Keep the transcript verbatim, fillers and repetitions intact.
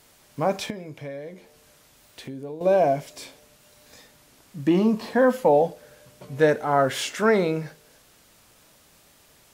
my tuning peg to the left, being careful that our string